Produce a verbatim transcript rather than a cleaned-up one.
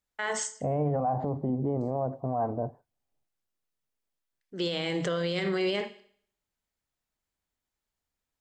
Estás Hey, hola Sofi, bien, ¿y vos cómo andas? bien, todo bien, muy bien.